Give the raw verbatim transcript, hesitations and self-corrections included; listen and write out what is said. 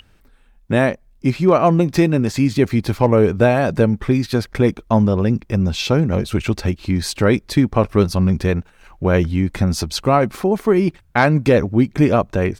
Now, if you are on LinkedIn and it's easier for you to follow there, then please just click on the link in the show notes, which will take you straight to Podfluence on LinkedIn, where you can subscribe for free and get weekly updates